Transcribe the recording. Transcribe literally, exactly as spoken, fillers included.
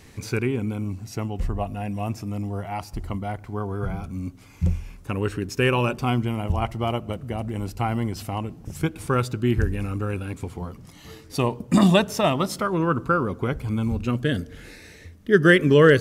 city and then assembled for about nine months and then were asked to come back to where we were at, and kind of wish we had stayed all that time. Jen and I have laughed about it, but God in his timing has found it fit for us to be here again. I'm very thankful for it. So let's uh, let's start with a word of prayer real quick and then we'll jump in. Dear great and glorious